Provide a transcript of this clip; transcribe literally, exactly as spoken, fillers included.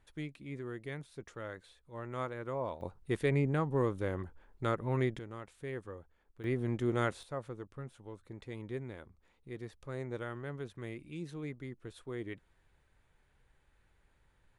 speak either against the tracts or not at all, if any number of them not only do not favor, but even do not suffer the principles contained in them, it is plain that our members may easily be persuaded